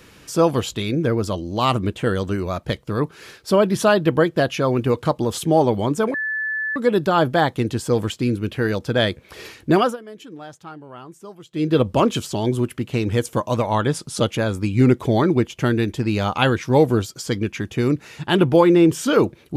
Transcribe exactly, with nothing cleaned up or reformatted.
Silverstein. There was a lot of material to uh, pick through, so I decided to break that show into a couple of smaller ones, and we're We're going to dive back into Silverstein's material today. Now, as I mentioned last time around, Silverstein did a bunch of songs which became hits for other artists, such as The Unicorn, which turned into the uh, Irish Rovers' signature tune, and A Boy Named Sue,